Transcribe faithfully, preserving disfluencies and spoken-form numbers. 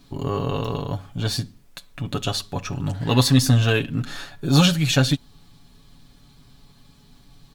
že si túto časť počul. No. Lebo si myslím, že zo všetkých častí